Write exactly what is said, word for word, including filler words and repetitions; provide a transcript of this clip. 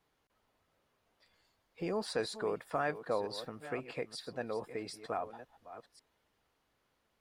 He also scored five goals from free kicks for the North East club.